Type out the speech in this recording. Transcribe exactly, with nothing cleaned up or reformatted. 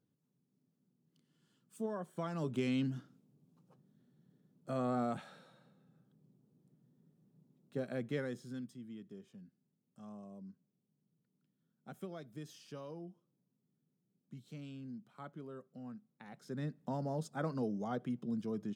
For our final game, uh, again, this is M T V edition. Um, I feel like this show became popular on accident almost. I don't know why people enjoyed this